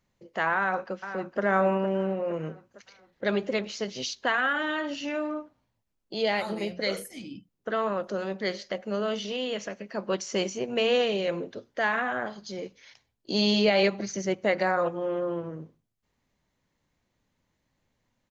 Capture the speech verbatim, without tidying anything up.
Tal, que eu fui para um para uma entrevista de estágio e aí Ah, uma lembro empresa, sim. pronto, numa empresa de tecnologia, só que acabou de seis e meia, muito tarde. E aí eu precisei pegar um